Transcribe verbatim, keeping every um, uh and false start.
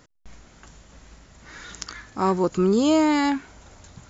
а вот мне